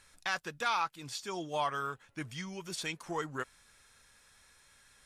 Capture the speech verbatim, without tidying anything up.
At the dock in Stillwater, the view of the Saint Croix River